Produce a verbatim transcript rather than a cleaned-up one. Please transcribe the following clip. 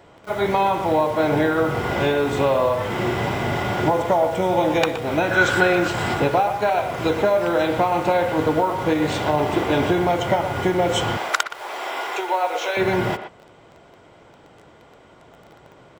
Be mindful up in here is uh, what's called tool engagement. That just means if I've got the cutter in contact with the workpiece on too, in too much, too much, too wide a shaving,